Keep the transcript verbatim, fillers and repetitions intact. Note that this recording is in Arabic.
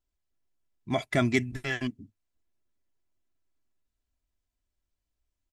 محكم جدا.